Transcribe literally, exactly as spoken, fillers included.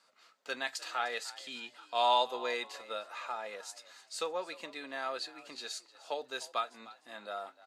the next highest key all the way to the highest. So what we can do now is we can just hold this button and uh,